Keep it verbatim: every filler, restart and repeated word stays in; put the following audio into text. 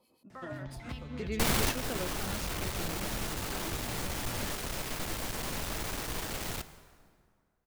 Переведи шуток восемнадцать.